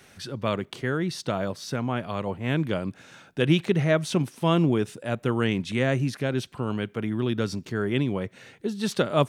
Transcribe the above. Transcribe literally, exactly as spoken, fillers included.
about a Carry-style semi-auto handgun that he could have some fun with at the range. Yeah, he's got his permit, but he really doesn't carry anyway. It's just a, a